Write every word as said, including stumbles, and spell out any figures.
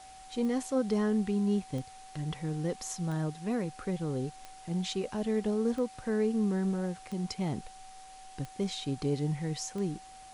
She nestled down beneath it, and her lips smiled very prettily, and she uttered a little purring murmur of content, but this she did in her sleep,